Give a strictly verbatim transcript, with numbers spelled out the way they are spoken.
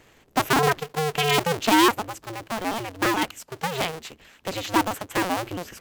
Tô falando aqui com quem é do jazz, da música contemporânea, do balé, que escuta a gente. Tem gente da dança de salão que nos escuta.